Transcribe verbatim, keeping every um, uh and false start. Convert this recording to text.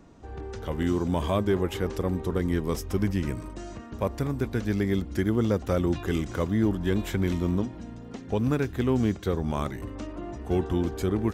കവിയൂർ മഹാദേവ ക്ഷേത്രം തുടങ്ങിയവ സ്ഥിതി ചെയ്യുന്നു. പത്തനംതിട്ട ജില്ലയിൽ തിരുവല്ല താലൂക്കിൽ കവിയൂർ ജംഗ്ഷനിൽ നിന്നും ഒന്നര കിലോമീറ്റർ മാറി കോട്ടൂർ ചെറുപുഴ